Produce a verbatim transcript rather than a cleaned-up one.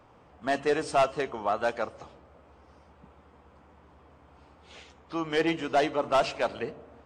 मैं तेरे साथ एक वादा करता हूं, तू मेरी जुदाई बर्दाश्त कर ले,